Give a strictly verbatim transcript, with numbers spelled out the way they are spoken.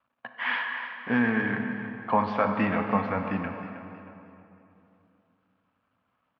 Eh, Constantino, Constantino.